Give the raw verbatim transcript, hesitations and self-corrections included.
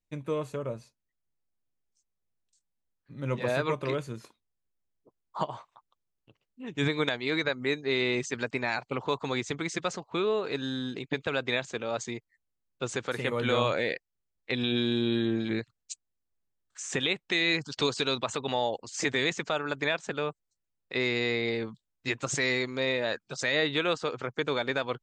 ciento doce horas. Me lo pasé Ya, cuatro porque veces. yo tengo un amigo que también eh, se platina harto los juegos, como que siempre que se pasa un juego, él intenta platinárselo así. Entonces, por Sí, igual ejemplo, yo. eh, el Celeste estuvo, se lo pasó como siete veces para platinárselo. Eh, y entonces, me, no sé, yo lo so- respeto caleta